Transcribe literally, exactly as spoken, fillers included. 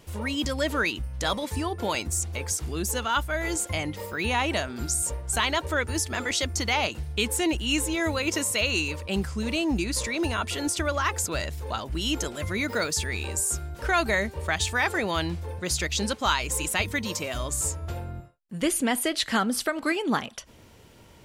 Free delivery, double fuel points, exclusive offers, and free items. Sign up for a Boost membership today. It's an easier way to save, including new streaming options to relax with while we deliver your groceries. Kroger, fresh for everyone. Restrictions apply. See site for details. This message comes from Greenlight.